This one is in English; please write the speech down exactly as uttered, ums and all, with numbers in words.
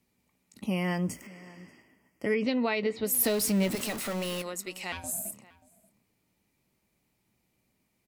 And the reason why this was so significant for me was because